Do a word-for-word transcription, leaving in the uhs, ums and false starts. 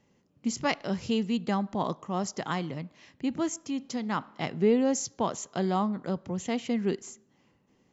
Despite a heavy downpour across the island, people still turned up at various spots along a procession routes